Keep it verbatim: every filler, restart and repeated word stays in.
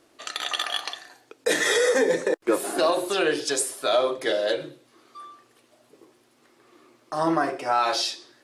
Seltzer is just so good. Oh my gosh.